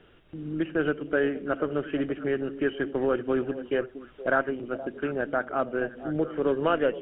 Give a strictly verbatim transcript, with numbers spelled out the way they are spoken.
Myślę, że tutaj na pewno chcielibyśmy jednym z pierwszych powołać wojewódzkie rady inwestycyjne, tak aby móc rozmawiać